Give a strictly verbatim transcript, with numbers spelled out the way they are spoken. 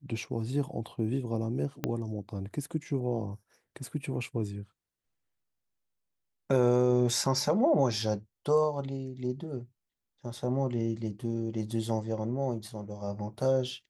de choisir entre vivre à la mer ou à la montagne, qu'est-ce que tu vas, qu'est-ce que tu vas choisir? Euh, sincèrement, moi, j'adore les, les deux. Sincèrement, les, les deux, les deux environnements, ils ont leurs avantages